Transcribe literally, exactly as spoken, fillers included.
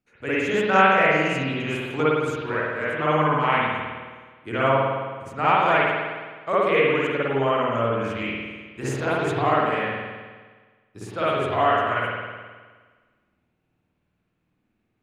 But it's just not that easy to just flip the script. That's what I want to remind you. You know, it's not like, okay, we're just going to move on to another regime. This stuff is hard, man. This stuff is hard, right?